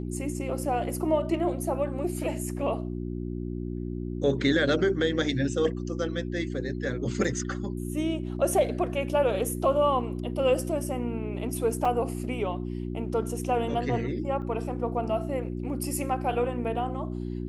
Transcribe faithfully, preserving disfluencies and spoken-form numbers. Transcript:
Sí, sí, o sea, es como tiene un sabor muy fresco. Ok, la verdad me, me imaginé el sabor totalmente diferente, algo fresco. Sí, o sea, porque claro, es todo, todo esto es en, en su estado frío. Entonces, claro, en Ok, Andalucía, por ejemplo, cuando hace muchísima calor en verano,